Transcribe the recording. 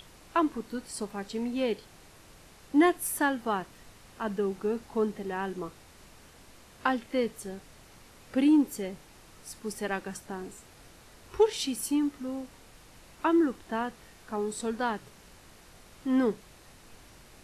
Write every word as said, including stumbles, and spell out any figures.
Am putut să o facem ieri." "Ne-ați salvat," adăugă contele Alma. "Alteță, prințe," spuse Ragastans, "pur și simplu am luptat ca un soldat." "Nu."